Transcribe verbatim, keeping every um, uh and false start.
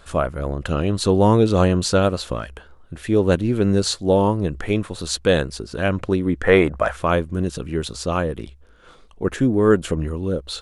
five Valentine, so long as I am satisfied, and feel that even this long and painful suspense is amply repaid by five minutes of your society, or two words from your lips.